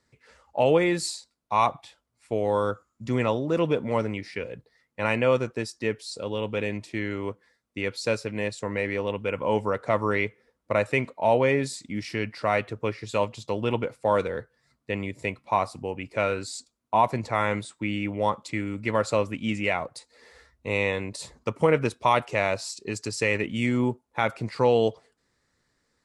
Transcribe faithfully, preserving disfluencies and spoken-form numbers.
always opt for doing a little bit more than you should. And I know that this dips a little bit into the obsessiveness or maybe a little bit of over recovery, but I think always you should try to push yourself just a little bit farther than you think possible, because oftentimes we want to give ourselves the easy out. And the point of this podcast is to say that you have control